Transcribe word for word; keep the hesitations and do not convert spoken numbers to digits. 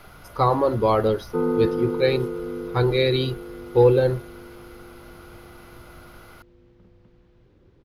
Common borders with Ukraine, Hungary, Poland.